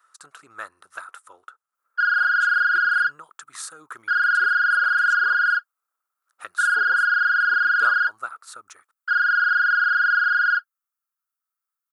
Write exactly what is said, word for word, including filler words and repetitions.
constantly mend that fault, and she had bidden him not to be so communicative about his wealth. Henceforth, he would be dumb on that subject.